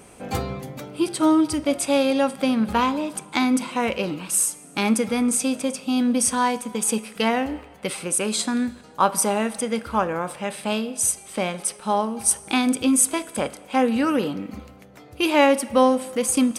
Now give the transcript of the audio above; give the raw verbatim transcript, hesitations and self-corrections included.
He told the tale of the invalid and her illness, and then seated him beside the sick girl. The physician observed the color of her face, felt pulse, and inspected her urine. He heard both the symptoms